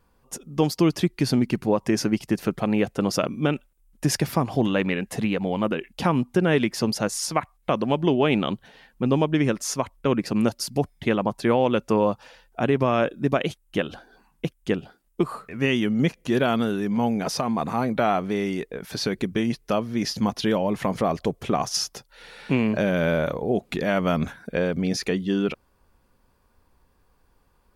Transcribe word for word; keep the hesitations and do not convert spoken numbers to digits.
De står och trycker så mycket på att det är så viktigt för planeten och så här, men det ska fan hålla i mer än tre månader. Kanterna är liksom så här svarta, de var blåa innan, men de har blivit helt svarta och liksom nötts bort hela materialet och ja, det är bara, det är bara äckel. Äckel. Usch. Vi är ju mycket där nu i många sammanhang där vi försöker byta visst material, framförallt då plast mm. eh, och även eh, minska djur.